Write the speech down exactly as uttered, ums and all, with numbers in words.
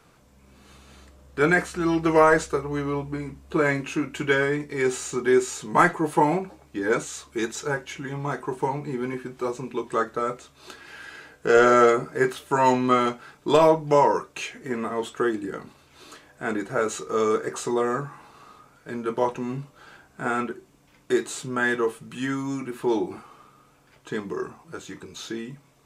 The next little device that we will be playing through today is this microphone. Yes, it's actually a microphone, even if it doesn't look like that. Uh, it's from uh, Loudbark in Australia, and it has a X L R in the bottom, and it's made of beautiful timber, as you can see.